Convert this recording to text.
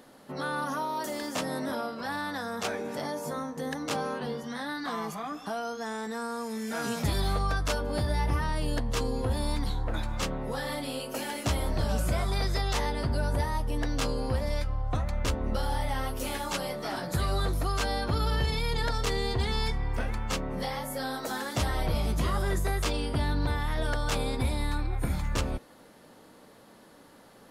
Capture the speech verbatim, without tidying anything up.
My heart is in Havana. There's something about his manners. uh-huh. Havana, no. He didn't walk up with that how you doing when he came in the He said there's a lot of girls I can do it, but I can't without you. And forever in a minute, that's on my night. And Java says he got Milo in him.